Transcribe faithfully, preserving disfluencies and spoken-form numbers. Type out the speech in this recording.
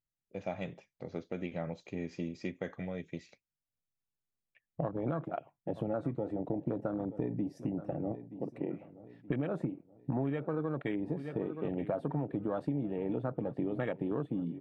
esa gente. Entonces, pues digamos que sí, sí fue como difícil. Ok, no, claro, es una situación completamente distinta, ¿no? Porque, primero sí, muy de acuerdo con lo que dices. Eh, en mi caso, como que yo asimilé los apelativos negativos y